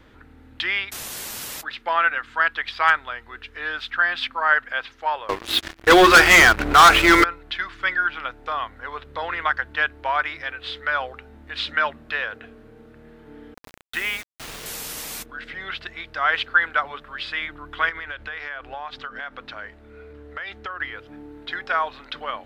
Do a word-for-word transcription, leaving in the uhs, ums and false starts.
D responded in frantic sign language. It is transcribed as follows. It was a hand, not human, two fingers and a thumb. It was bony like a dead body and it smelled, it smelled dead. D refused to eat the ice cream that was received, claiming that they had lost their appetite. May thirtieth, two thousand twelve.